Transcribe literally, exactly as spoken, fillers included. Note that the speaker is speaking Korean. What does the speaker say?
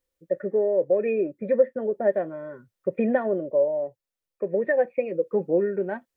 진짜 그거 머리 뒤집어 쓰는 것도 하잖아. 그 빛 나오는 거. 그 모자 같이 생긴 거 그거 모르나?